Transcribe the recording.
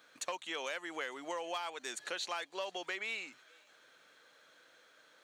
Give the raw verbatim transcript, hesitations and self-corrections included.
Tokyo, everywhere. We worldwide with this. Kush Life Global, baby.